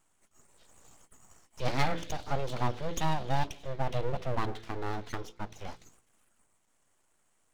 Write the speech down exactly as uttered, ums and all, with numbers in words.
Die Hälfte unserer Güter wird über den Mittellandkanal transportiert.